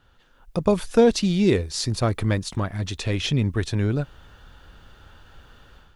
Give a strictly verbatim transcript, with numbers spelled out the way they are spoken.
Above thirty years since I commenced my agitation in Britannula.